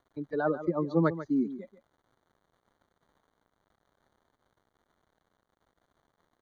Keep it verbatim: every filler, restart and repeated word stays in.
ممكن تلعبها في انظمه كتير يعني.